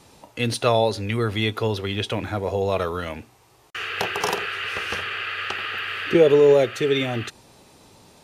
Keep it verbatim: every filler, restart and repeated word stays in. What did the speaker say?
installs, newer vehicles where you just don't have a whole lot of room. Do have a little activity on